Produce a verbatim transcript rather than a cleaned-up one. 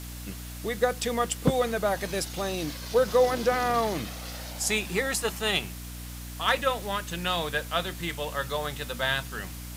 We've got too much poo in the back of this plane. We're going down. See, here's the thing. I don't want to know that other people are going to the bathroom.